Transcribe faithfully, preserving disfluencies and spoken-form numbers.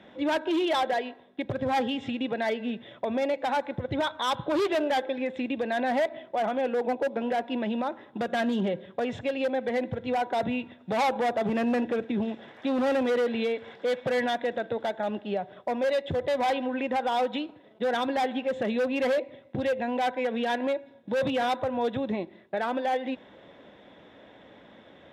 प्रतिभा की ही याद आई कि प्रतिभा ही सीढ़ी बनाएगी, और मैंने कहा कि प्रतिभा आपको ही गंगा के लिए सीढ़ी बनाना है और हमें लोगों को गंगा की महिमा बतानी है। और इसके लिए मैं बहन प्रतिभा का भी बहुत बहुत अभिनंदन करती हूँ कि उन्होंने मेरे लिए एक प्रेरणा के तत्व का काम किया। और मेरे छोटे भाई मुरलीधर राव जी जो रामलाल जी के सहयोगी रहे पूरे गंगा के अभियान में, वो भी यहाँ पर मौजूद हैं। रामलाल जी